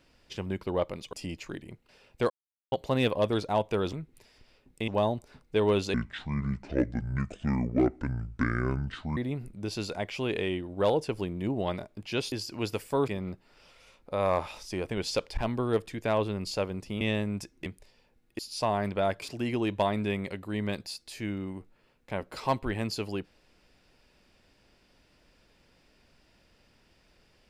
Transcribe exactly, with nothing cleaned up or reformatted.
of Nuclear Weapons, or T Treaty. There are plenty of others out there as well. There was a treaty called the Nuclear Weapon Ban Treaty. This is actually a relatively new one. Just is, was the first in, uh, see, I think it was September of two thousand seventeen, and it's signed back legally binding agreement to kind of comprehensively